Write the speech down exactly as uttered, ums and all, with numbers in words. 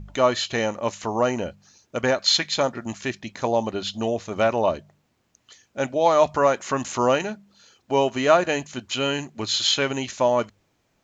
ghost town of Farina, about six hundred fifty kilometres north of Adelaide. And why operate from Farina? Well, the eighteenth of June was the seventy-five